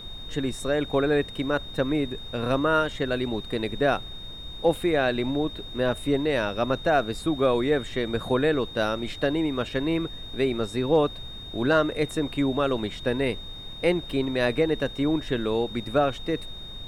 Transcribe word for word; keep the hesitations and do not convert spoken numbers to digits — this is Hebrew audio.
של ישראל כוללת כמעט תמיד רמה של אלימות כנגדה. אופי האלימות, מאפייניה, רמתה וסוג האויב שמחולל אותה משתנים עם השנים ועם הזירות, אולם עצם קיומה לא משתנה. הנקין מעגן את הטיעון שלו בדבר שתי